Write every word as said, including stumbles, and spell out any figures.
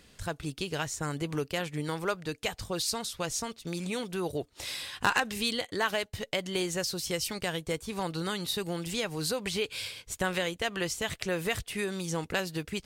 être appliquée grâce à un déblocage d'une enveloppe de quatre cent soixante millions d'euros. À Abbeville, l'AREP aide les associations caritatives en donnant une seconde vie à vos objets. C'est un véritable cercle vertueux mis en place depuis